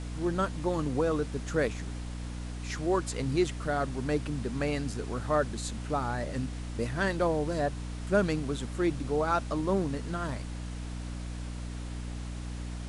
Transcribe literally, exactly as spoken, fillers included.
were not going well at the Treasury. Schwartz and his crowd were making demands that were hard to supply, and behind all that, Fleming was afraid to go out alone at night.